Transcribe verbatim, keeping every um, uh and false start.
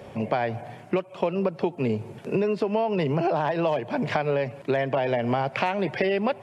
ไปรถขนบรรทุกนี่หนึ่งชั่วโมงนี่มันหลายร้อยพันคันเลยแลนไปแลนมาทางนี่เพมัด